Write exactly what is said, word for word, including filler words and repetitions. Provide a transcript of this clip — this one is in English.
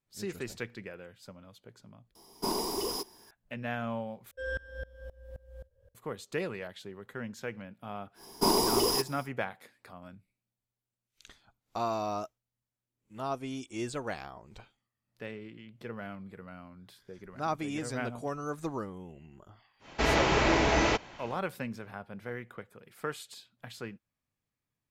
See if they stick together. Someone else picks them up. And now, of course, daily, actually, recurring segment. Uh, is Navi back, Colin? Uh, Navi is around. They get around, get around, they get around. Navi is around. In the corner of the room. So, a lot of things have happened very quickly. First, actually,